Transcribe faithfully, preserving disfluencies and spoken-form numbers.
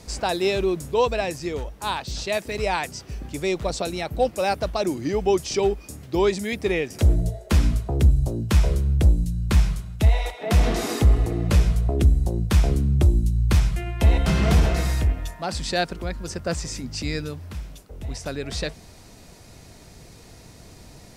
Estaleiro do Brasil, a Scheffer Yachts, que veio com a sua linha completa para o Rio Boat Show dois mil e treze. Márcio Scheffer, como é que você está se sentindo? O estaleiro Scheffer